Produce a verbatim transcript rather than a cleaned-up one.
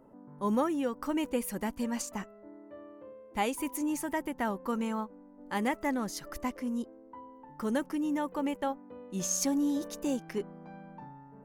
思いを込めて育てました。大切に育てたお米をあなたの食卓に、この国のお米と一緒に生きていく。